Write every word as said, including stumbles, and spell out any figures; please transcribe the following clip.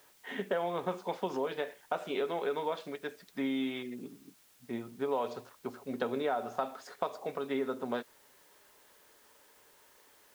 É umas confusões, né? Assim, eu não, eu não gosto muito desse tipo de, de, de loja, porque eu fico muito agoniado, sabe? Por isso que eu faço compra de renda também.